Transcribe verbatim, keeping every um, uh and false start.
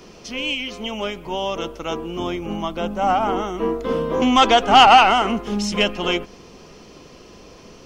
Жизнью мой город родной Магадан, Магадан, светлый